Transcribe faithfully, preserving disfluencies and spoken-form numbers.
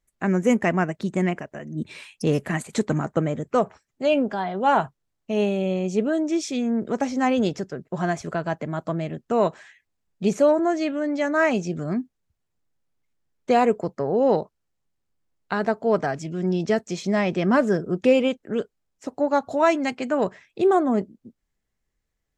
あの、前回まだ聞いてない方に、えー、関してちょっとまとめると、前回は、えー、自分自身、私なりにちょっとお話伺ってまとめると、理想の自分じゃない自分であることを、ああだこうだ自分にジャッジしないで、まず受け入れる。そこが怖いんだけど、今の